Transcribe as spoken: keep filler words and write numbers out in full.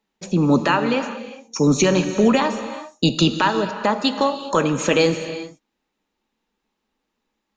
inmutables, funciones puras y tipado estático con inferencia.